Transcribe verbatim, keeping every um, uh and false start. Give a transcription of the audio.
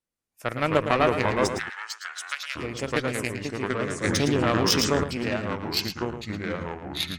Fernando Palacio, Espainiako ikerketa zientifikoen kontseilu nagusiko kidea.